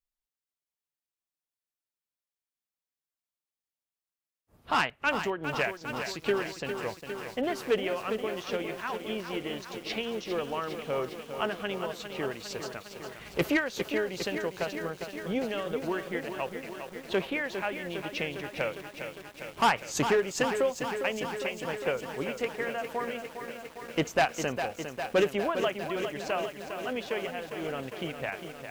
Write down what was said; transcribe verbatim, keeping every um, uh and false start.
Hi, I'm Hi, Jordan I'm Jackson Jordan with Security Central. In this video, I'm going to show you how easy it is to change your alarm code on a Honeywell security system. If you're a Security Central customer, you know that we're here to help you. So here's how you need to change your code. Hi, Security Central, I need to change my code. Will you take care of that for me? It's that simple. But if you would like to do it yourself, let me show you how to do it on the keypad.